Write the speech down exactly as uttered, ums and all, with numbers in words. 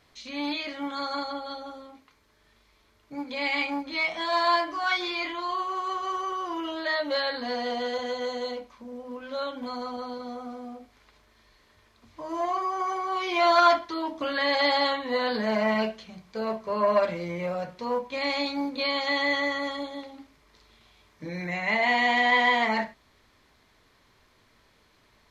Shirna genge agoyiru lebele kulona oya tukle vele keto kore to genge mer